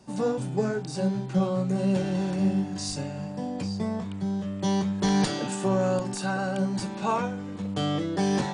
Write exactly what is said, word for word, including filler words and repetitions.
of words and promises, and for all times apart,